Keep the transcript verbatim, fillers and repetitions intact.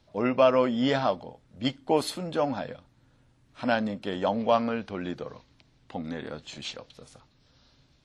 올바로 이해하고 믿고 순종하여 하나님께 영광을 돌리도록 복 내려 주시옵소서.